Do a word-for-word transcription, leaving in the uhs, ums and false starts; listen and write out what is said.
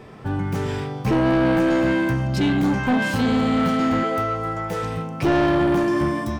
Que tu nous confies, que